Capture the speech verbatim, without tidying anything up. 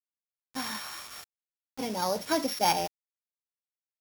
I don't know. It's hard to say.